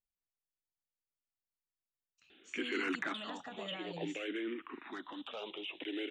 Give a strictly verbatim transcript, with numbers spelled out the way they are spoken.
que Sí, será el y también caso las como estuvo con catedrales. Biden, fue con Trump en su primera